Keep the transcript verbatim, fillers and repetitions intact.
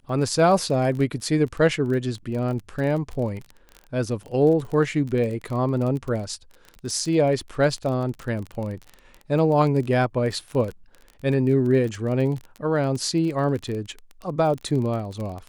On the south side, we could see the pressure ridges beyond Pram Point, as of old Horseshoe Bay, calm and unpressed. The sea ice pressed on Pram Point and along the Gap ice foot, and a new ridge running around Sea Armitage about two miles off.